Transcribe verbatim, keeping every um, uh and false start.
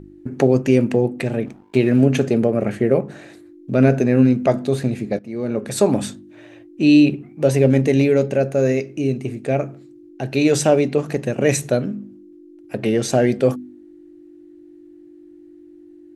poco tiempo, que requieren mucho tiempo, me refiero, van a tener un impacto significativo en lo que somos. Y básicamente el libro trata de identificar aquellos hábitos que te restan, aquellos hábitos